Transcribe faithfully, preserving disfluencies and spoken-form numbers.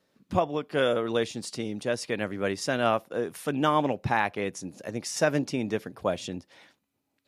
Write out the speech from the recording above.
public uh, relations team, Jessica and everybody, sent off uh, phenomenal packets and I think seventeen different questions.